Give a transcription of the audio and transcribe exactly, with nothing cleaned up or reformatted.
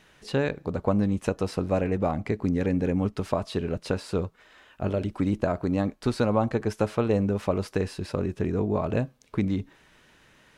C'è da quando ho iniziato a salvare le banche, quindi a rendere molto facile l'accesso alla liquidità, quindi anche, tu sei una banca che sta fallendo, fa lo stesso, i soldi te li do uguale, quindi